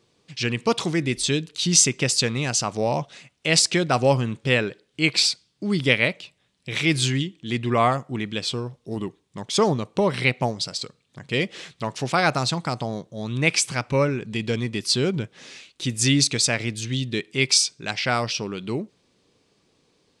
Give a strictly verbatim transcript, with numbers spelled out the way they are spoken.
Je n'ai pas trouvé d'étude qui s'est questionnée à savoir est-ce que d'avoir une pelle X ou Y réduit les douleurs ou les blessures au dos. Donc ça, on n'a pas réponse à ça. Okay? Donc, il faut faire attention quand on, on extrapole des données d'études qui disent que ça réduit de X la charge sur le dos.